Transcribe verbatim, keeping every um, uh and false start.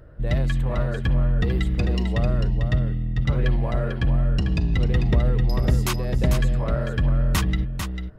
That's twerk, bitch, put in work, put in work, put in work, wanna see that, that's twerk.